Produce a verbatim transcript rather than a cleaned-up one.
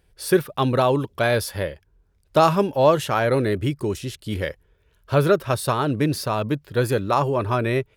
صرف امراء القیس ہے، تاہم اور شاعروں نے بھی کوشش کی ہے۔ حضرت حسان بن ثابت رضی اللہ عنہ نے